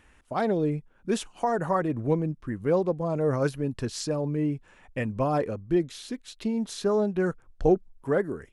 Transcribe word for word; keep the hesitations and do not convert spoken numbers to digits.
Finally, this hard-hearted woman prevailed upon her husband to sell me and buy a big sixteen-cylinder Pope Gregory.